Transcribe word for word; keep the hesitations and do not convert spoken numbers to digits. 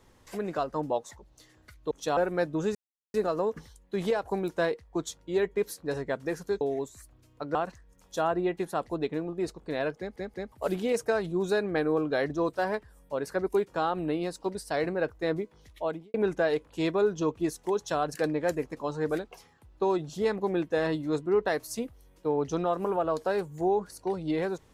मैं निकालता हूँ बॉक्स को, तो चार मैं दूसरी चीज निकालता हूँ तो ये आपको मिलता है कुछ ईयर टिप्स, जैसे कि आप देख सकते हो। तो अगर चार ईयर टिप्स आपको देखने को मिलती है, इसको किनारे रखते हैं। और ये इसका यूज एंड मैनुअल गाइड जो होता है, और इसका भी कोई काम नहीं है, इसको भी साइड में रखते हैं अभी। और ये मिलता है एक केबल जो कि इसको चार्ज करने का, देखते हैं कौन सा केबल है। तो ये हमको मिलता है यूएसबी टू टाइप सी, तो जो नॉर्मल वाला होता है वो इसको ये है।